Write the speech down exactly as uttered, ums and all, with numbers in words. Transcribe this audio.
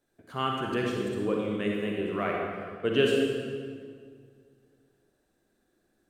contradictions to what you may think is right. But just